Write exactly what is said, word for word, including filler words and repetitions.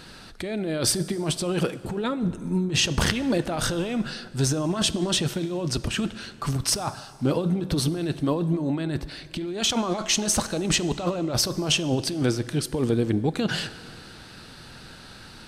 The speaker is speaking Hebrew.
כן, עשיתי מה שצריך, כולם משבחים את האחרים, וזה ממש ממש יפה לראות, זה פשוט קבוצה מאוד מתוזמנת, מאוד מאומנת, כאילו יש שם רק שני שחקנים שמותר להם לעשות מה שהם רוצים, וזה קריס פול ודווין בוקר,